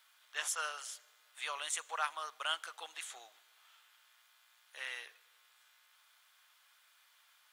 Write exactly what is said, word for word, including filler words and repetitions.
dessas violências por arma branca como de fogo. É,